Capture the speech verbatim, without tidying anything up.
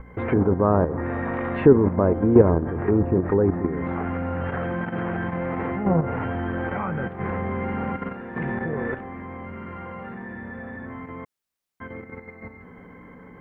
Eastern Divide, chiseled by eons of ancient glaciers. Oh, God, that's good.